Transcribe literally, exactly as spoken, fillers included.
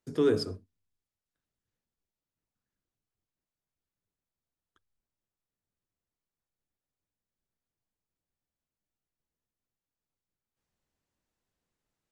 Todo eso.